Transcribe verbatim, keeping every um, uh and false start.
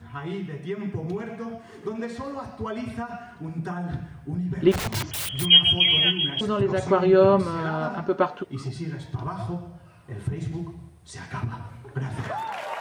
Ahí de tiempo muerto, donde solo actualiza un tal universo. Les... Y una foto de una dans les aquariums, euh, un peu partout. Y si sigues para abajo, el Facebook se acaba. Gracias.